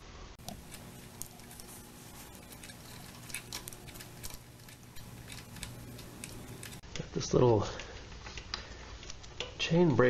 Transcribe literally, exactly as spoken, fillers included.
Got this little chain bracelet.